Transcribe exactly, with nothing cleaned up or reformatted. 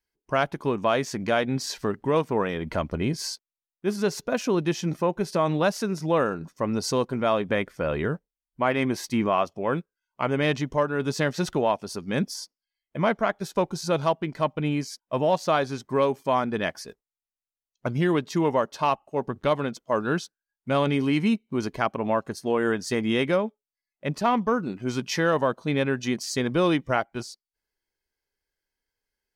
Practical advice and guidance for growth-oriented companies. This is a special edition focused on lessons learned from the Silicon Valley Bank failure. My name is Steve Osborne. I'm the managing partner of the San Francisco office of Mintz, and my practice focuses on helping companies of all sizes grow, fund, and exit. I'm here with two of our top corporate governance partners, Melanie Levy, who is a capital markets lawyer in San Diego, and Tom Burton, who's the chair of our clean energy and sustainability practice.